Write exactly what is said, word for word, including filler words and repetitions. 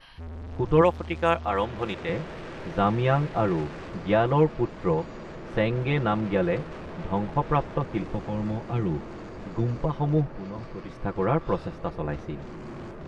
সোতৰ শতিকাৰ আৰম্ভণিতে জাময়াং আৰু গ্যালৰ পুত্ৰ চেংগে নামগ্যালে ধ্বংসপ্ৰাপ্ত শিল্পকৰ্ম আৰু গোম্পাসমূহ পুনঃ প্ৰতিষ্ঠা কৰাৰ প্ৰচেষ্টা চলাইছিল।